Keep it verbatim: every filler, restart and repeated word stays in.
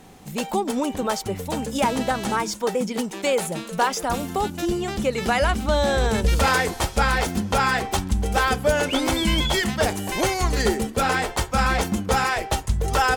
Vi com muito mais perfume e ainda mais poder de limpeza. Basta um pouquinho que ele vai lavando. Vai, vai, vai, lavando. Hum, que perfume! Vai, vai, vai,